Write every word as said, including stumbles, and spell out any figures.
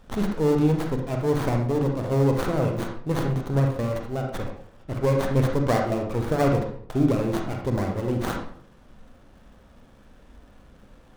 This audience from ever assembled at the Hall of Science listened to my first lecture, at which Mister Bradlow presided, two days after my release.